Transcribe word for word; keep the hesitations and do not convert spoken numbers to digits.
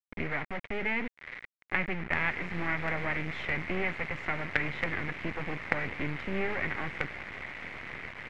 be replicated. I think that is more of what a wedding should be. It's like a celebration of the people who poured into you, and also